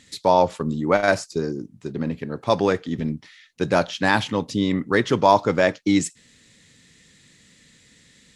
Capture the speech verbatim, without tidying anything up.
baseball from the U S to the Dominican Republic, even the Dutch national team. Rachel Balkovec is